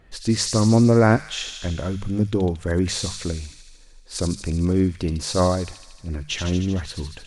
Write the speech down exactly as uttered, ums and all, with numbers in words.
As his thumb on the latch and opened the door very softly, something moved inside and a chain rattled.